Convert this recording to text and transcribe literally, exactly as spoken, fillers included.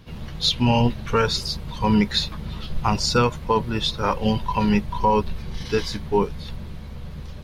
Small Press Comics and self-published her own comic called Dirty Poet.